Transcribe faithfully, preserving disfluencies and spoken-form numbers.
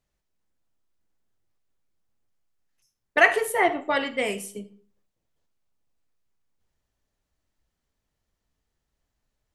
Para que serve o polidense?